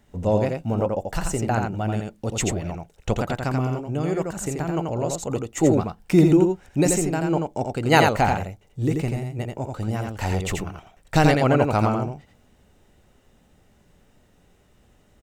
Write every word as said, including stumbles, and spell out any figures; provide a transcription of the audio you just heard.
dhoge mondo oka sindan mane ochweno. To kata kamano ne oyudo ka sindan no olos kod chuma kendo ne sindan no ok nyal kare, lekene ne ok nyal kayo chuma. Kane oneno kamano